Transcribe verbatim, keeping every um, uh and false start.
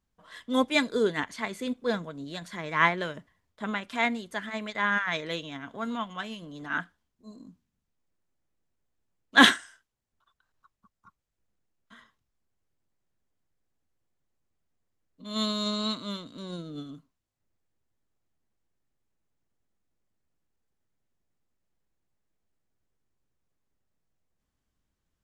งบอย่างอื่นอะใช้สิ้นเปลืองกว่านี้ยังใช้ได้เลยทำไมแค่นี้จะให้ไม่ได้อะไรอย่างเงี้ยอ้วนมองว่าอย่างนี้นะอืมอืมอืมอืม